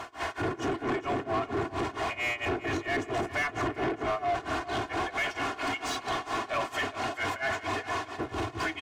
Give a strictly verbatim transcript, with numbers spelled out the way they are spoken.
certainly don't want, and is the actual factor that uh, they measure the heat. That'll fit the factor